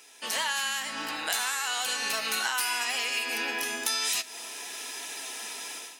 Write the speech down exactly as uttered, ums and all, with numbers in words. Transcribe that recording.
I'm out of my mind.